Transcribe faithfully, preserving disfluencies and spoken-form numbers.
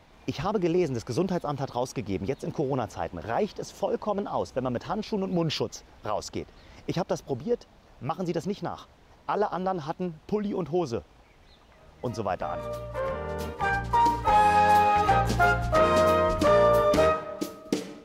Ich habe gelesen, das Gesundheitsamt hat rausgegeben, jetzt in Corona-Zeiten reicht es vollkommen aus, wenn man mit Handschuhen und Mundschutz rausgeht. Ich habe das probiert, machen Sie das nicht nach. Alle anderen hatten Pulli und Hose und so weiter an.